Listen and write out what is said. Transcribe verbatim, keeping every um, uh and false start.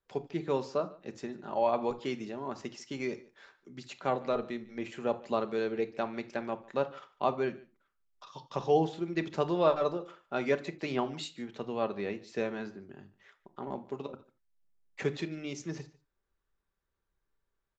Top kick olsa Etin'in o abi okey diyeceğim ama sekiz kick'i bir çıkardılar, bir meşhur yaptılar, böyle bir reklam meklam yaptılar. Abi böyle ka- kakaolusunun bir de bir tadı vardı. Ha, gerçekten yanmış gibi bir tadı vardı ya. Hiç sevmezdim yani. Ama burada kötünün iyisini seç.